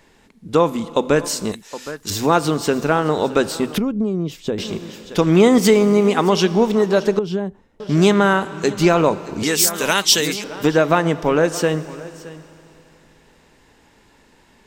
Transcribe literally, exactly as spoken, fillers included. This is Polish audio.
Dowid obecnie, z władzą centralną obecnie, trudniej niż wcześniej. To między innymi, a może głównie dlatego, że nie ma dialogu. Jest raczej wydawanie poleceń,